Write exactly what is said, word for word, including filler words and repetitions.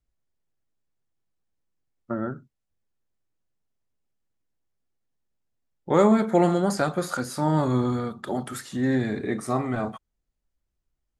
Ouais. Ouais, ouais, pour le moment, c'est un peu stressant, euh, en tout ce qui est examen, mais après.